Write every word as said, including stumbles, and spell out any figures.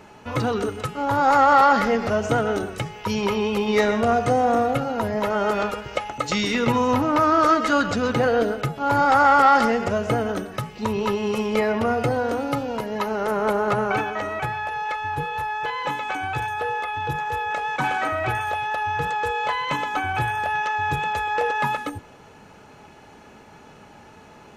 आहे गजल मगाया जी जो झुरल आहे गजल मगाया